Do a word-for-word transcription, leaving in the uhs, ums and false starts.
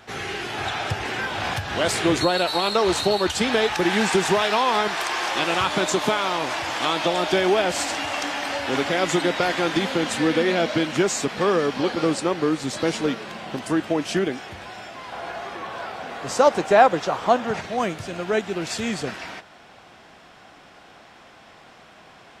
West goes right at Rondo, his former teammate, but he used his right arm, and an offensive foul on Delonte West. Well, the Cavs will get back on defense where they have been just superb. Look at those numbers, especially from three-point shooting. The Celtics averaged one hundred points in the regular season.